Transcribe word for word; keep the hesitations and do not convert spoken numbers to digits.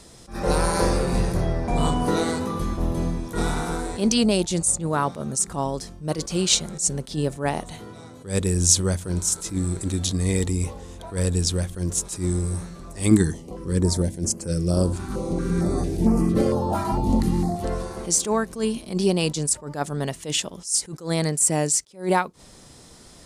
Indian Agent's new album is called Meditations in the Key of Red. Red is reference to indigeneity. Red is reference to anger. Red is reference to love. Historically, Indian agents were government officials who Glannon says carried out